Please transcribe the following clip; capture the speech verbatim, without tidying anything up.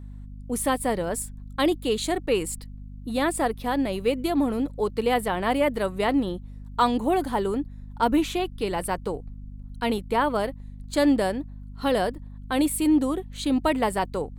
उसाचा रस आणि केशर पेस्ट यांसारख्या नैवेद्य म्हणून ओतल्या जाणाऱ्या द्रव्यांनी आंघोळ घालून अभिषेक केला जातो आणि त्यावर चंदन, हळद आणि सिंदूर शिंपडला जातो.